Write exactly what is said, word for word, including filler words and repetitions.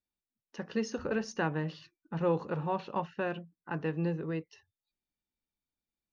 Tacluswch yr ystafell a rhowch yr holl offer a ddefnyddiwyd.